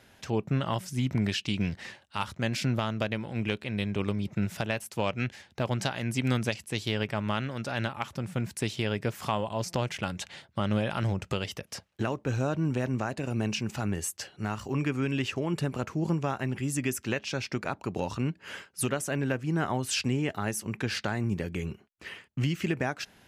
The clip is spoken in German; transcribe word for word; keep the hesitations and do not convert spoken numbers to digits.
Toten auf sieben gestiegen. Acht Menschen waren bei dem Unglück in den Dolomiten verletzt worden, darunter ein siebenundsechzigjähriger Mann und eine achtundfünfzigjährige Frau aus Deutschland. Manuel Anhut berichtet. Laut Behörden werden weitere Menschen vermisst. Nach ungewöhnlich hohen Temperaturen war ein riesiges Gletscherstück abgebrochen, sodass eine Lawine aus Schnee, Eis und Gestein niederging. Wie viele Bergsteiger